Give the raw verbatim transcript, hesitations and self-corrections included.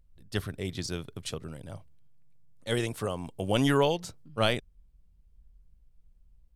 different ages of, of children right now. Everything from a one-year-old, right,